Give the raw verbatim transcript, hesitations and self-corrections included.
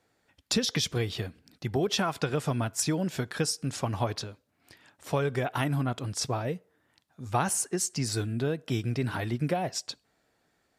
Tischgespräche, die Botschaft der Reformation für Christen von heute. Folge hundertzwei. Was ist die Sünde gegen den Heiligen Geist?